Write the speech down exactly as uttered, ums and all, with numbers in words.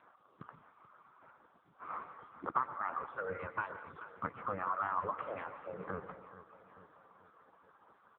The background is very immense, which we are now looking at in the